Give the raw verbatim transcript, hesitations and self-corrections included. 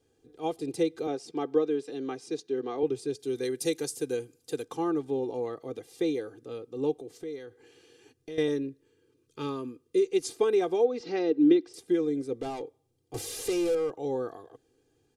often take us, my brothers and my sister, my older sister, they would take us to the to the carnival or or the fair, the, the local fair. And um, it, it's funny, I've always had mixed feelings about a fair or, or